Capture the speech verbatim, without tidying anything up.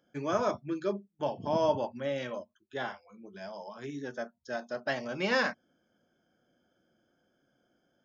ถึงว่าแบบมึงก็บอกพ่อบอกแม่บอกทุกอย่างไว้หมดแล้วว่าเฮ้ยจะจะจะจะแต่งแล้วเนี่ย